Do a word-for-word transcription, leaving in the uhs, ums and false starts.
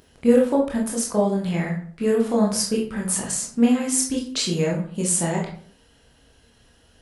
"Beautiful Princess Goldenhair, beautiful and sweet princess, may I speak to you?" he said.